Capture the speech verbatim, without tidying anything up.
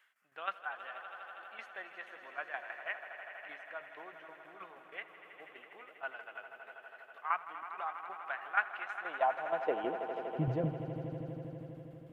दस आ जाए तो इस तरीके से बोला जा रहा है कि इसका दो जो मूल होंगे वो बिल्कुल अलग अलग होंगे। तो आप बिल्कुल आपको पहला केस में याद होना चाहिए कि जब